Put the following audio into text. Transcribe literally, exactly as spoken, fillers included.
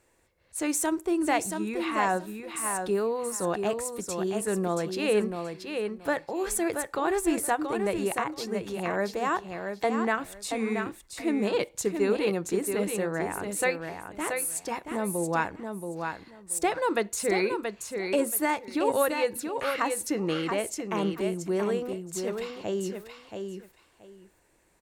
So something so that something you have, you have skills, skills or expertise or, expertise or knowledge in, knowledge in but also it's got to be something that you actually care about enough to, enough to commit to building a business around. Business so around. that's so step that's number one. Step number one. Step number two, step number two is that your is audience, that your audience has to need has it to and be willing, and be willing to pay. To pay